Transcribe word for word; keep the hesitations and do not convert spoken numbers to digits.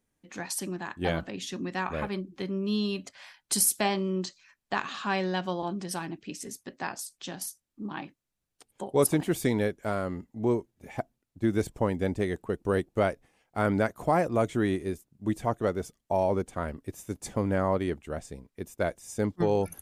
addressing with that yeah. elevation without right. having the need to spend that high level on designer pieces. But that's just my thoughts. Well, it's interesting that um, we'll ha- do this point, then take a quick break. But um, that quiet luxury is, we talk about this all the time. It's the tonality of dressing. It's that simple, mm-hmm.